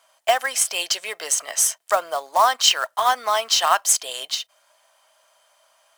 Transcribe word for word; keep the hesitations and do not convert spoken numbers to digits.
every stage of your business, from the launch your online shop stage